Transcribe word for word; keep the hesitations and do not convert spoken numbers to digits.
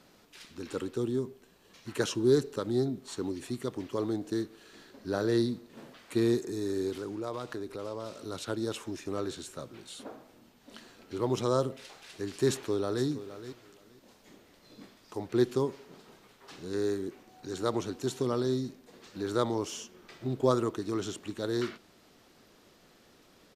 del territorio y que a su vez también se modifica puntualmente la ley que eh, regulaba, que declaraba las áreas funcionales estables. Les vamos a dar el texto de la ley completo, eh, les damos el texto de la ley, les damos un cuadro que yo les explicaré